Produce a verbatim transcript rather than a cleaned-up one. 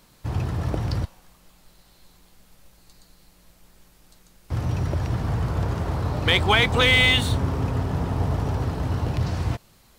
Make way, please.